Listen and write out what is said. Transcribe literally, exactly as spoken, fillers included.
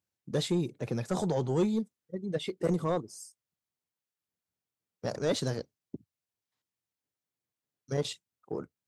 ده شيء، لكن انك تاخد عضويه دي ده شيء تاني خالص. ما- ماشي ده. ماشي قول.